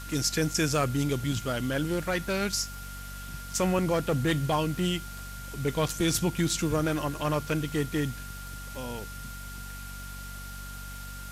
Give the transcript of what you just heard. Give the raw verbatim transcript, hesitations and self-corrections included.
instances are being abused by malware writers. Someone got a big bounty because Facebook used to run an un unauthenticated uh,